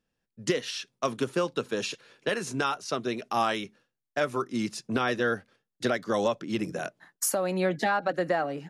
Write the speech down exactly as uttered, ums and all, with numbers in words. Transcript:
dish of gefilte fish. That is not something I ever eat. Neither did I grow up eating that. So in your job at the deli,